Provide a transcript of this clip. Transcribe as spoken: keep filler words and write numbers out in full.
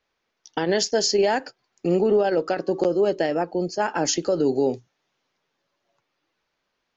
Anestesiak ingurua lokartuko du eta ebakuntza hasiko dugu.